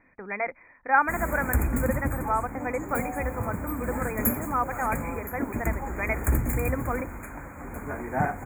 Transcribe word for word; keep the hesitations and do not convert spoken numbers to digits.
உள்ளனர். ராமநாதபுரம் மற்றும் விருதுநகர் மாவட்டங்களில் பள்ளிகளுக்கு மட்டும் விடுமுறை அளித்து மாவட்ட ஆட்சியர்கள் உத்தரவிட்டுள்ளனர். மேலும் பள்ளி